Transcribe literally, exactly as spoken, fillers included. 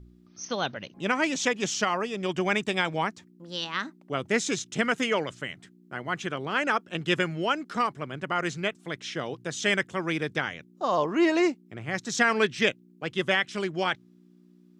celebrity. You know how you said you're sorry and you'll do anything I want? Yeah? Well, this is Timothy Olyphant. I want you to line up and give him one compliment about his Netflix show, The Santa Clarita Diet. Oh, really? And it has to sound legit, like you've actually what?